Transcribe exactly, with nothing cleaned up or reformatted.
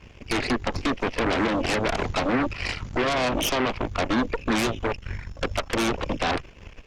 y في التصنيف والسبع لهم هذا القانون، وإن شاء الله في القريب يصدر التقرير بتاع